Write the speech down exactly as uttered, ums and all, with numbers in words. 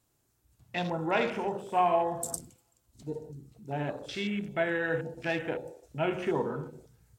And when Rachel saw that, that she bare Jacob no children,